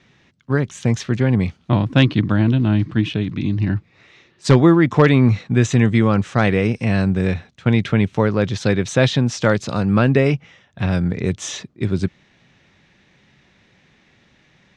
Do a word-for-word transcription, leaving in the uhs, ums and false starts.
Rick, thanks for joining me. Oh, thank you, Brandon. I appreciate being here. So we're recording this interview on Friday, and the twenty twenty-four legislative session starts on Monday. Um, it's it was a